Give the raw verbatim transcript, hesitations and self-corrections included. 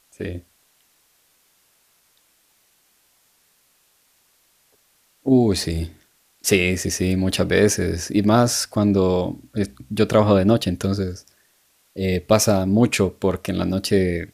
Sí. Uy, sí. Sí, sí, sí, muchas veces. Y más cuando eh, yo trabajo de noche, entonces eh, pasa mucho porque en la noche